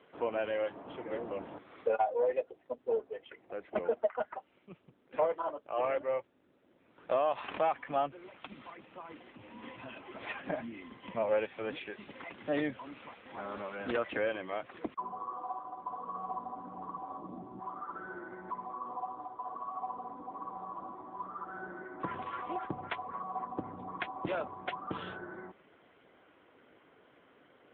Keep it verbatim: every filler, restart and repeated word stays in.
Fun anyway. Should be fun. Yeah, we're going to get some sort of picture. Let's go. Alright, bro. Oh, fuck, man. Not ready for this shit. Are you? No, not really. You're training, right? Yo.